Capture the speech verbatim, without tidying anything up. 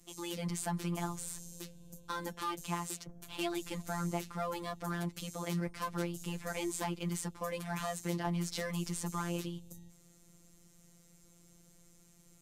it lead into something else. On the podcast, Haley confirmed that growing up around people in recovery gave her insight into supporting her husband on his journey to sobriety.